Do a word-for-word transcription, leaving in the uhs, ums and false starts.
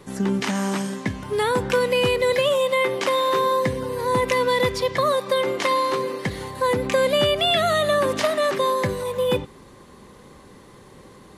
నాకు నేను లేనంట ఆదమరచిపోతుంటా అంతులేని ఆలోచనగా